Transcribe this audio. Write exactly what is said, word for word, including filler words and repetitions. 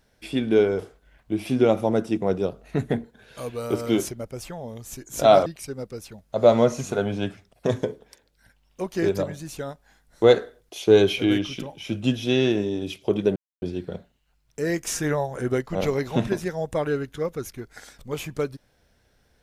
fil de, le fil de l'informatique, on va dire. Ah Parce bah, que, c'est ma passion, hein. C'est c'est ma ah, vie que c'est ma passion. ah bah moi aussi, c'est la musique. Ok, C'est t'es énorme. musicien. Ouais, je, fais- je, Eh ben suis, je, écoute, suis en- je suis D J et je produis de la musique, ouais. excellent. Eh ben écoute, Ouais. j'aurais grand plaisir à en parler avec toi parce que moi je suis pas